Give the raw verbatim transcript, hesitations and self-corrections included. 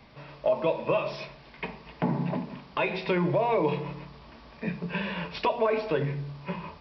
I've got this. H two O. Stop wasting.